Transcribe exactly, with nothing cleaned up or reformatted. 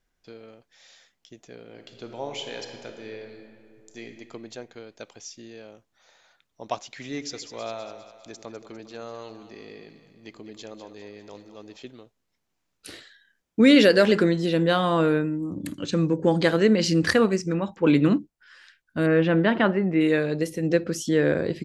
te, qui te, qui te branche et est-ce que tu as des, des, des comédiens que tu apprécies en particulier, que ce soit des stand-up comédiens ou des, des comédiens dans des, dans, dans des films? Oui, j'adore les comédies, j'aime bien, euh, j'aime beaucoup en regarder, mais j'ai une très mauvaise mémoire pour les noms. Euh, j'aime bien regarder des, euh, des stand-up aussi, euh,